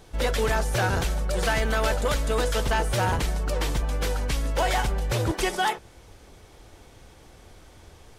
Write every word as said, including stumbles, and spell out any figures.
Pia kurasa, tuzae na watoto weso tasa. Oya, mchezo